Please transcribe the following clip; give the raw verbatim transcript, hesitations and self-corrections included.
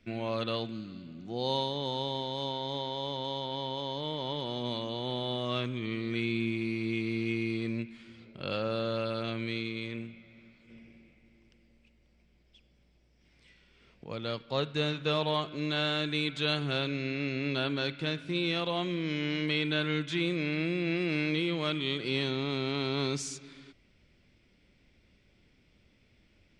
ولا الضالين آمين. ولقد ذرأنا لجهنم كثيرا من الجن والإنس